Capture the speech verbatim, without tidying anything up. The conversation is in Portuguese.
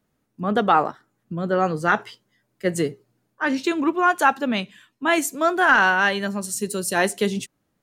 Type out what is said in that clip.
Manda bala. Manda lá no Zap. Quer dizer, a gente tem um grupo no WhatsApp também. Mas manda aí nas nossas redes sociais que a gente